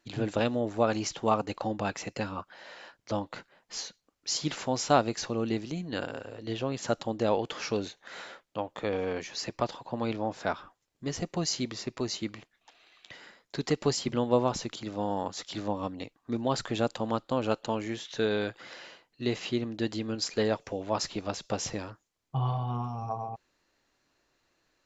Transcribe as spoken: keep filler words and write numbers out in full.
Ils veulent vraiment voir l'histoire des combats, et cetera. Donc, s- s'ils font ça avec Solo Leveling, euh, les gens ils s'attendaient à autre chose. Donc, euh, je sais pas trop comment ils vont faire. Mais c'est possible, c'est possible. Tout est possible. On va voir ce qu'ils vont, ce qu'ils vont ramener. Mais moi, ce que j'attends maintenant, j'attends juste euh, les films de Demon Slayer pour voir ce qui va se passer, hein. Ah,